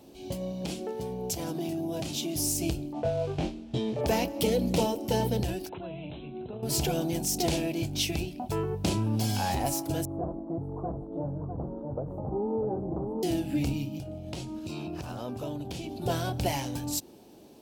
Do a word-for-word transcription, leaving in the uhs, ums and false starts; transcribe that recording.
Tell me what you see. Back and forth of an earthquake, a strong and sturdy tree. I ask myself this question, but still a mystery. How I'm gonna keep my balance.